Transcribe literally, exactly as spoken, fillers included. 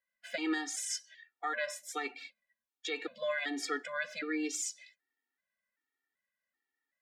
famous artists like Jacob Lawrence or Dorothy Reese.